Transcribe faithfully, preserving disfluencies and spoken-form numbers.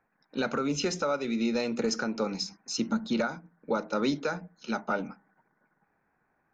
La provincia estaba dividida en tres cantones: Zipaquirá, Guatavita y La Palma.